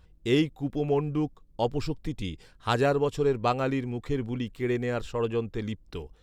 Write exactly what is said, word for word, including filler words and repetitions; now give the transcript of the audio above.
এই কূপমণ্ডূক অপশক্তিটি হাজার বছরের বাঙালির মুখের বুলি কেড়ে নেয়ার ষড়যন্ত্রে লিপ্ত